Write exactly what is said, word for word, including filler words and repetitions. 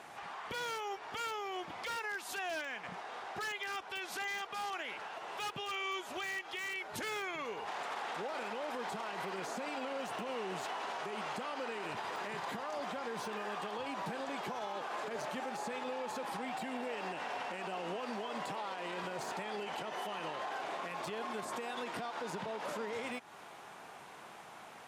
Boom, boom, Gunnarsson! Bring out the Zamboni! The Blues win game two! What an overtime for the Saint Louis Blues. They dominated, and Carl Gunnarsson on a delayed penalty call has given Saint Louis a three two win and a one one tie in the Stanley Cup final. And Jim, the Stanley Cup is about creating